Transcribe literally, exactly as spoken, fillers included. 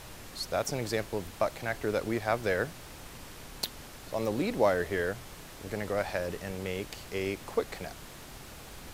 So that's an example of butt connector that we have there. So on the lead wire here, I'm going to go ahead and make a quick connect.